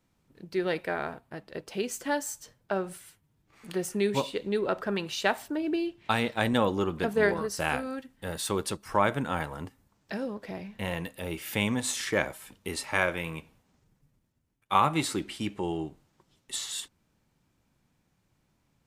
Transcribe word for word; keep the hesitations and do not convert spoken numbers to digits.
do like a, a, a taste test of this new well, sh- new upcoming chef, maybe? I, I know a little bit of their, more of that. Food. Uh, so it's a private island. Oh, okay. And a famous chef is having, obviously people